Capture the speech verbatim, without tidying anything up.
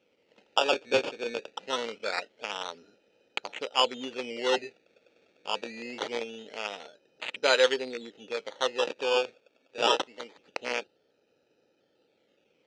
I like to go to the next terms that um, I'll, I'll be using wood. I'll be using uh, about everything that you can get at the hardware store that obviously comes to the camp.